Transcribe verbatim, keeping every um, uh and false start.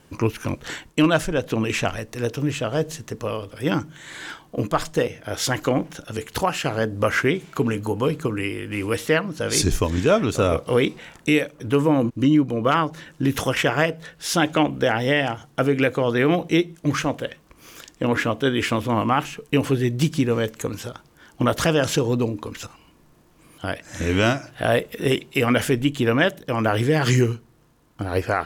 Clouse-Camp. Et on a fait la tournée charrette. Et la tournée charrette, c'était pas rien. On partait à cinquante avec trois charrettes bâchées, comme les go-boys, comme les, les westerns, vous savez. C'est formidable, ça. Euh, oui. Et devant Bignou Bombarde, les trois charrettes, cinquante derrière, avec l'accordéon, et on chantait. Et on chantait des chansons en marche, et on faisait dix kilomètres comme ça. On a traversé Redon comme ça. Ouais. Et, ben... ouais, et, et on a fait dix kilomètres, et on arrivait à Rieux. On arrivait à